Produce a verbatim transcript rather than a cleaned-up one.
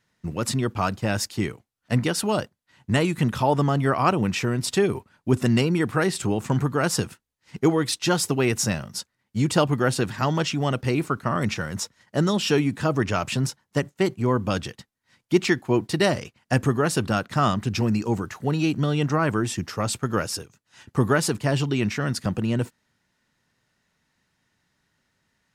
what's in your podcast queue. And guess what? Now you can call them on your auto insurance too with the Name Your Price tool from Progressive. It works just the way it sounds. You tell Progressive how much you want to pay for car insurance, and they'll show you coverage options that fit your budget. Get your quote today at Progressive dot com to join the over twenty-eight million drivers who trust Progressive. Progressive Casualty Insurance Company and